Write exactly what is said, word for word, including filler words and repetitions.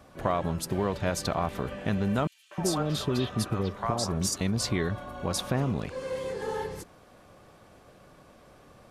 problems the world has to offer, and the number one solution to those problems, same as here, was family.